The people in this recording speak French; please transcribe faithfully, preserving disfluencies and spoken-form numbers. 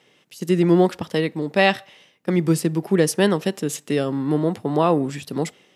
Puis c'était des moments que je partageais avec mon père. Comme il bossait beaucoup la semaine, en fait, c'était un moment pour moi où justement, je